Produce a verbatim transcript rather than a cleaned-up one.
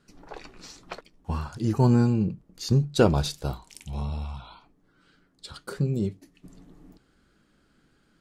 와, 이거는 진짜 맛있다. 와, 자, 큰 입.